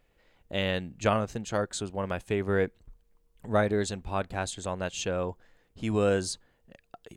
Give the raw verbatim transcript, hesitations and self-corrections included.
And Jonathan Tjarks was one of my favorite writers and podcasters on that show. He was